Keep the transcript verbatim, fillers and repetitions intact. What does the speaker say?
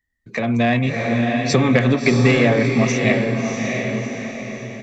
الكلام ده يعني، بس هم بياخدوه بجدية أوي في مصر يعني.